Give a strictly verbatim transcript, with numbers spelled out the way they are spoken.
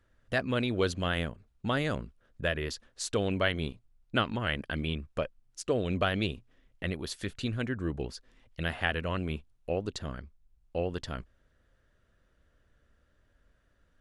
That money was my own. My own. That is, stolen by me. Not mine, I mean, but stolen by me. And it was fifteen hundred rubles, and I had it on me all the time. All the time.